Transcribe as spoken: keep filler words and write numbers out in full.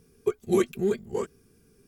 Oi, oi, oi, oi.